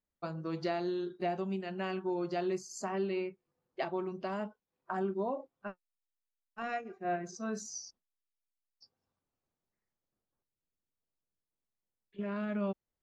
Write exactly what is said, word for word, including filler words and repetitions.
cuando ya, ya dominan algo, ya les sale a voluntad algo, ay, o sea, eso es claro.